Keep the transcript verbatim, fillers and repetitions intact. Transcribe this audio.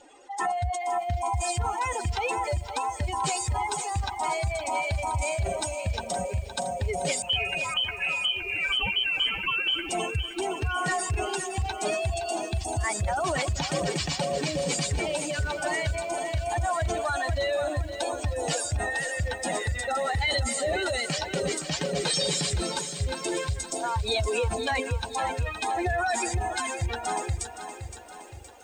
Yeah, we get tonight.